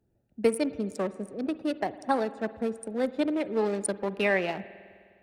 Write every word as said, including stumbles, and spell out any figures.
Byzantine sources indicate that Telecs replaced the legitimate rulers of Bulgaria.